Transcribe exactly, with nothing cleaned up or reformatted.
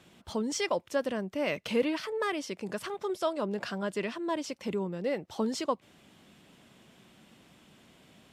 번식 업자들한테 개를 한 마리씩, 그러니까 상품성이 없는 강아지를 한 마리씩 데려오면은 번식업